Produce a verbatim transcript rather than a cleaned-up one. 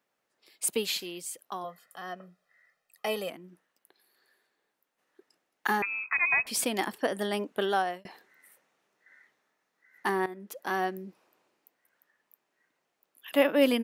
species of um, alien. Um, if you've seen it, I've put the link below. And um, I don't really know